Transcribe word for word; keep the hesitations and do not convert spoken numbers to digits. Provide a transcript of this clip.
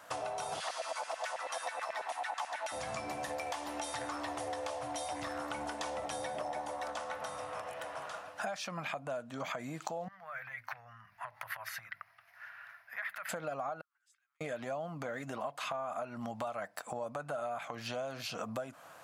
هاشم الحداد يحييكم وإليكم التفاصيل. يحتفل العالم الإسلامي اليوم بعيد الأضحى المبارك، وبدأ حجاج بيت